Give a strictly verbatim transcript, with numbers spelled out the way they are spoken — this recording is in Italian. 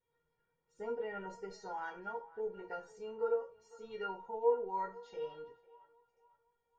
Sempre nello stesso anno pubblica il singolo "See the Whole World Change".